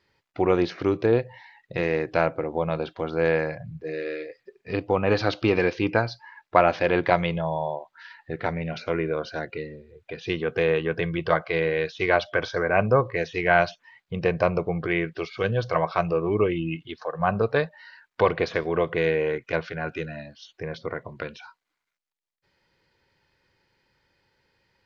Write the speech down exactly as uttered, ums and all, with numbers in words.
puro disfrute, eh, tal, pero bueno, después de, de, eh, poner esas piedrecitas para hacer el camino, el camino sólido. O sea que, que sí, yo te, yo te invito a que sigas perseverando, que sigas intentando cumplir tus sueños, trabajando duro y, y formándote, porque seguro que, que al final tienes, tienes tu recompensa.